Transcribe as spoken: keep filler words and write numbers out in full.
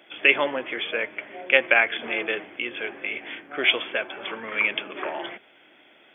Stay home if you're sick. Get vaccinated. These are the crucial steps as we're moving into the fall.